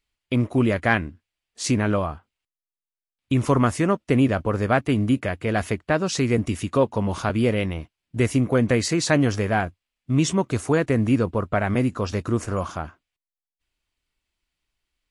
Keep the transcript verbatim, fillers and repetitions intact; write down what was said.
en Culiacán, Sinaloa. Información obtenida por Debate indica que el afectado se identificó como Javier N., de cincuenta y seis años de edad, mismo que fue atendido por paramédicos de Cruz Roja.